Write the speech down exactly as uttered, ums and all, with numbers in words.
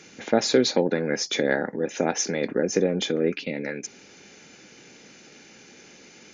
Professors holding this chair were thus made residentiary canons.